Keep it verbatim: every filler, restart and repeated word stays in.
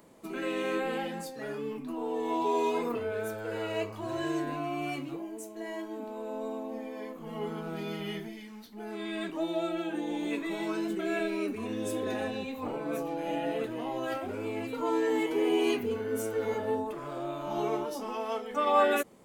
Levin splendore, Levin splendore, Levin splendore, Levin splendore, Levin splendore.